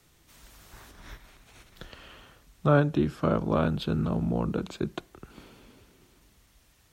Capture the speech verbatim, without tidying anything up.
Ninety-five lines and no more, that's it.